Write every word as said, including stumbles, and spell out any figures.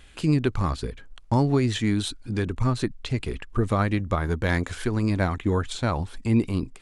Making a deposit. Always use the deposit ticket provided by the bank, filling it out yourself in ink.